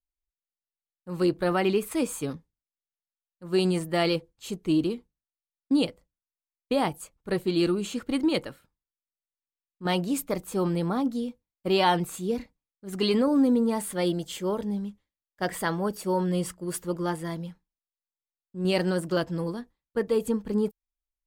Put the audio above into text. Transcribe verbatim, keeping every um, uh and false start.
Вы провалили сессию. Вы не сдали четыре, нет, пять профилирующих предметов. Магистр темной магии Риан Тьер взглянул на меня своими черными, как само темное искусство, глазами. Нервно сглотнула под этим проницанием.